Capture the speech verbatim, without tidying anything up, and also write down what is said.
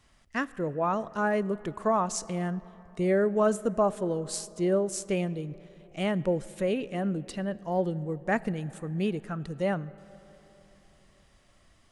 After a while, I looked across, and there was the buffalo still standing, and both Fay and Lieutenant Alden were beckoning for me to come to them.